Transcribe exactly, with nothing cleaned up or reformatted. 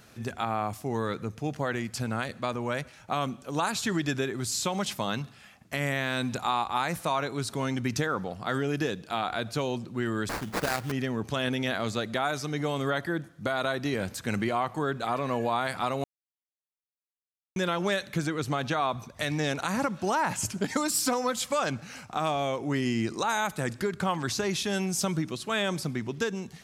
Uh, for the pool party tonight, by the way. Um, last year we did that. It was so much fun, and uh, I thought it was going to be terrible. I really did. Uh, I told, we were at a staff meeting, we were planning it. I was like, guys, let me go on the record. Bad idea. It's going to be awkward. I don't know why. I don't want. And then I went because it was my job, and then I had a blast. It was so much fun. Uh, we laughed, had good conversations. Some people swam, some people didn't.